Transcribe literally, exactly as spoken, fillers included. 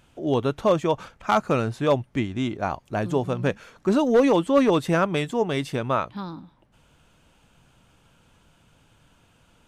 我的特休它可能是用比例来来做分配，嗯、可是我有做有钱啊，没做没钱嘛。嗯